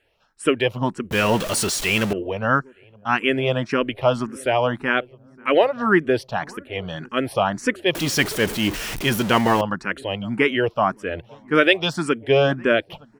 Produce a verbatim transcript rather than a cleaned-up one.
so difficult to build a sustainable winner uh, in the N H L because of the salary cap. I wanted to read this text that came in, unsigned. six fifty, six fifty is the Dunbar Lumber text line. You can get your thoughts in, because I think this is a good uh,